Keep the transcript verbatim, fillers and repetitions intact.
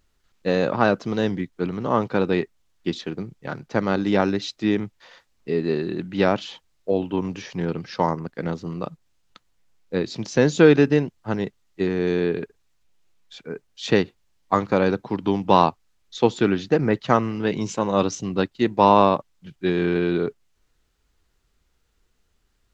E, hayatımın en büyük bölümünü Ankara'da geçirdim. Yani temelli yerleştiğim e, bir yer olduğunu düşünüyorum şu anlık en azından. E, şimdi sen söylediğin hani e, şey Ankara'yla kurduğum bağ sosyolojide mekan ve insan arasındaki bağ e,